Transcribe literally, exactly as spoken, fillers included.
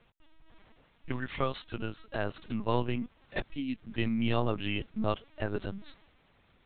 He refers to this as involving epidemiology, not evidence.